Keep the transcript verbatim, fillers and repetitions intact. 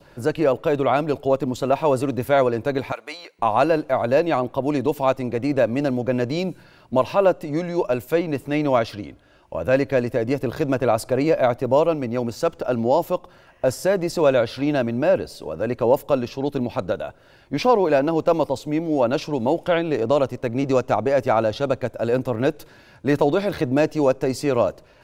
زكي القائد العام للقوات المسلحة وزير الدفاع والإنتاج الحربي على الإعلان عن قبول دفعة جديدة من المجندين مرحلة يوليو ألفين واثنين وعشرين، وذلك لتأدية الخدمة العسكرية اعتبارا من يوم السبت الموافق السادس والعشرين من مارس، وذلك وفقا للشروط المحددة. يشار إلى أنه تم تصميم ونشر موقع لإدارة التجنيد والتعبئة على شبكة الإنترنت لتوضيح الخدمات والتيسيرات